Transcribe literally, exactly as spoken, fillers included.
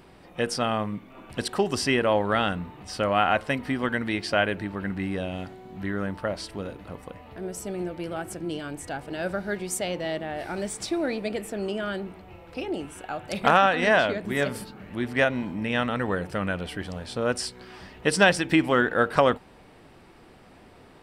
it's um it's cool to see it all run. So I, I think people are going to be excited. People are going to be uh, be really impressed with it, hopefully. I'm assuming there'll be lots of neon stuff. And I overheard you say that uh, on this tour you even get some neon panties out there. Uh, yeah, we have stage. we've gotten neon underwear thrown at us recently. So that's it's nice that people are, are color.